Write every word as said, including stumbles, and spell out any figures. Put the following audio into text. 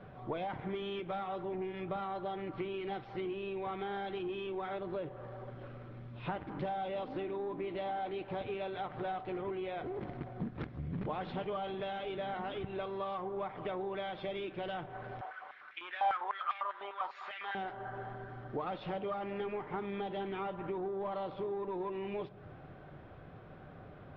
ويحمي بعضهم بعضا في نفسه وماله وعرضه حتى يصلوا بذلك إلى الأخلاق العليا. وأشهد أن لا إله إلا الله وحده لا شريك له إله الأرض والسماء، وأشهد أن محمدا عبده ورسوله المصطفى